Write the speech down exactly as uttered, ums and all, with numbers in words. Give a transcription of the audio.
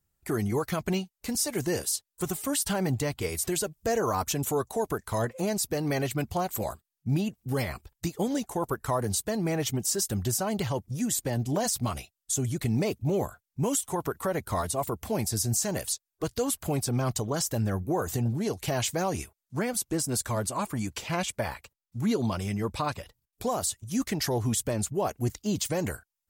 In your company, consider this. For the first time in decades, there's a better option for a corporate card and spend management platform. Meet Ramp, the only corporate card and spend management system designed to help you spend less money so you can make more. Most corporate credit cards offer points as incentives, but those points amount to less than their worth in real cash value. Ramp's business cards offer you cash back, real money in your pocket. Plus, you control who spends what with each vendor.